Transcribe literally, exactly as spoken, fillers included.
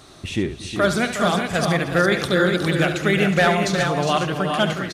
President Trump has made it very clear that we've got trade imbalances with a lot of different countries.